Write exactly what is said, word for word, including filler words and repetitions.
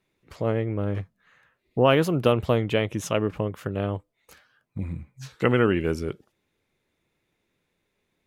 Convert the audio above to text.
playing my. Well, I guess I'm done playing janky Cyberpunk for now. Mm-hmm. I'm gonna revisit.